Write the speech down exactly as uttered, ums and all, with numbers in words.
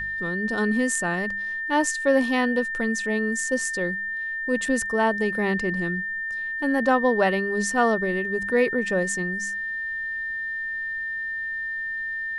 Sigismund, on his side, asked for the hand of Prince Ring's sister, which was gladly granted him, and the double wedding was celebrated with great rejoicings.